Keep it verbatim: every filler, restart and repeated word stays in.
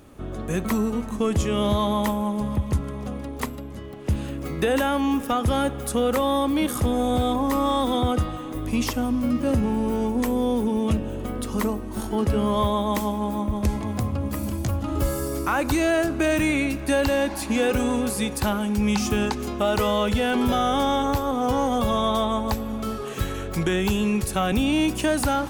بگو کجا، دلم فقط تو را میخواد، پیشم بمون تو را خدا. اگه بری دلت یه روزی تنگ میشه برای من، به این تنی که زخم